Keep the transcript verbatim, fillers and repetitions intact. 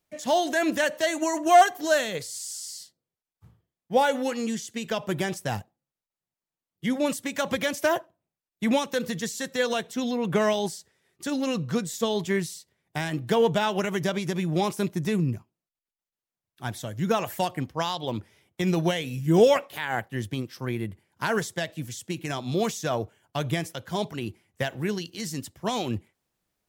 told them that they were worthless. Why wouldn't you speak up against that? You wouldn't speak up against that? You want them to just sit there like two little girls, two little good soldiers, and go about whatever W W E wants them to do? No. I'm sorry. If you got a fucking problem in the way your character is being treated, I respect you for speaking up more so against a company that really isn't prone